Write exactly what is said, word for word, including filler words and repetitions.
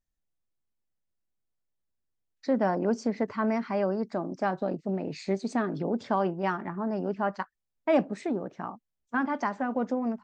是的，尤其是他们还有一种叫做一个美食，就像油条一样，然后那油条炸，它也不是油条，然后它炸出来过之后呢，